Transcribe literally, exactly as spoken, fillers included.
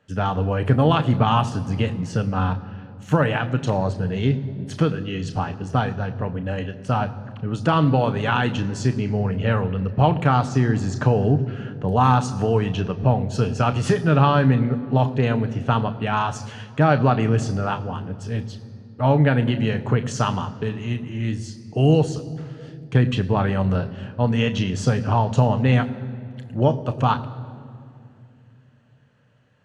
the other week, and the lucky bastards are getting some uh, free advertisement here. It's for the newspapers, they, they probably need it. So it was done by The Age and the Sydney Morning Herald, and the podcast series is called The Last Voyage of the Pong-Su. So if you're sitting at home in lockdown with your thumb up your ass, go bloody listen to that one. It's, it's, I'm going to give you a quick sum up. It, it is awesome. Keeps you bloody on the, on the edge of your seat the whole time. Now, what the fuck